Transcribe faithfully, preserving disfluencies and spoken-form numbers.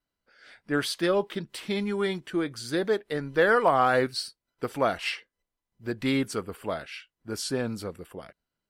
They're still continuing to exhibit in their lives the flesh, the deeds of the flesh, the sins of the flesh.